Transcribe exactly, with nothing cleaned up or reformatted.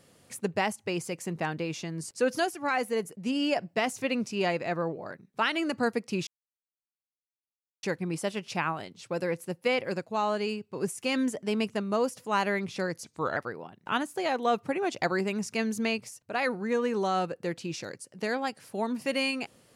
the best basics and foundations. So it's no surprise that it's the best fitting tee I've ever worn. Finding the perfect t-shirt can be such a challenge, whether it's the fit or the quality, but with Skims, they make the most flattering shirts for everyone. Honestly, I love pretty much everything Skims makes, but I really love their t-shirts. They're like form-fitting